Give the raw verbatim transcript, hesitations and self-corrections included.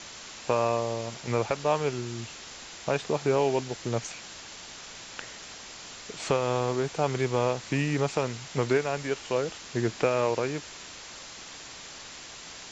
فانا بحب اعمل عايش لوحدي اهو وبطبخ لنفسي. فبقيت اعمل ايه بقى، في مثلا مبدئيا عندي اير فراير جبتها قريب.